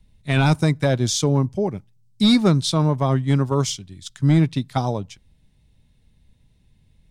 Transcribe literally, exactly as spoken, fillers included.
And I think that is so important. Even some of our universities, community colleges.